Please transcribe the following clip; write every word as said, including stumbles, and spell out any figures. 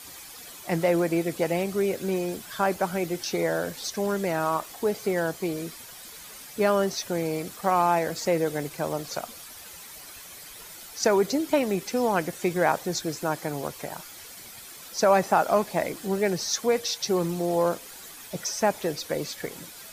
And they would either get angry at me, hide behind a chair, storm out, quit therapy, yell and scream, cry, or say they're going to kill themselves. So it didn't take me too long to figure out this was not going to work out. So I thought, okay, we're going to switch to a more acceptance-based treatment.